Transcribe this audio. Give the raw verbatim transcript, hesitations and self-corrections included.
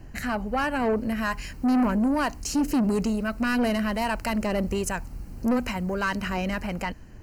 ค่ะเพราะว่าเรานะคะมีหมอนวดที่ฝีมือดีมากๆเลยนะคะได้รับการการันตีจากนวดแผนโบราณไทยนะแผนการ